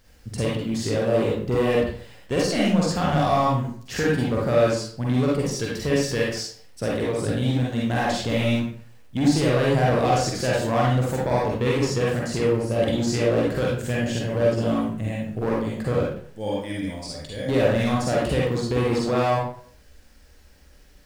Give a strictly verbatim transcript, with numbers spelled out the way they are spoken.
and take it U C L A. It did. This game was kind of um, tricky because when you look at statistics, it's like it was an evenly matched game. U C L A had a lot of success running the football. The biggest difference here was that U C L A couldn't finish in the red zone and Oregon could. Well, and the onside kick. Yeah, the onside kick was big as well.